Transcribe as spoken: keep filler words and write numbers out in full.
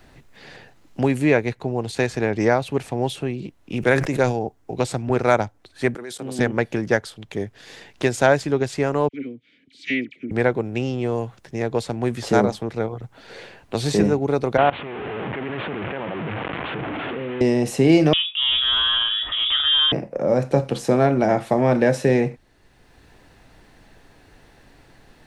muy viva, que es como, no sé, celebridad súper famoso y, y prácticas o, o cosas muy raras. Siempre pienso, no sé, en Mm, Michael Jackson, que quién sabe si lo que hacía o no, pero sí, mira con niños, tenía cosas muy sí, bizarras a su alrededor. No sé si te sí. ocurre otro caso, o qué opinas sobre el tema, tal vez. No sé. Eh, sí, no, a estas personas la fama le hace